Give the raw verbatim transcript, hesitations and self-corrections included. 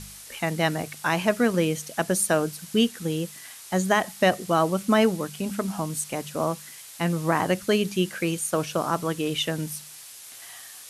pandemic, I have released episodes weekly as that fit well with my working from home schedule and radically decreased social obligations.